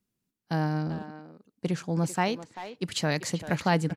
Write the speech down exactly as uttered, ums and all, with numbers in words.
э, перешел на сайт, и человек, кстати, прошла один